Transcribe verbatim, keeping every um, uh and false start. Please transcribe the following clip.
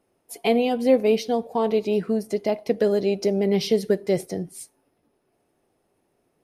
Any observational quantity whose detectability diminishes with distance.